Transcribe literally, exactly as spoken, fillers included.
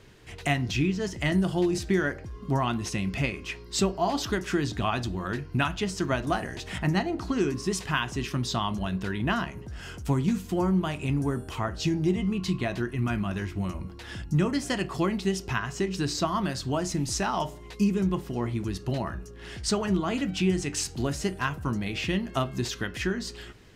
And Jesus and the Holy Spirit were on the same page. So all scripture is God's word, not just the red letters, and that includes this passage from Psalm one thirty-nine. For you formed my inward parts, you knitted me together in my mother's womb. Notice that according to this passage, the psalmist was himself even before he was born. So in light of Jesus' explicit affirmation of the scriptures,